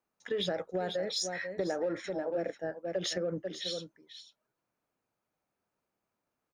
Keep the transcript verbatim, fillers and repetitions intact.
tres arcuades de la golfa oberta del segon pis.